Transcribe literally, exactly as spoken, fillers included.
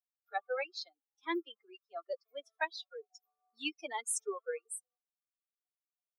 Preparation: can be Greek yogurt with fresh fruit. You can add strawberries,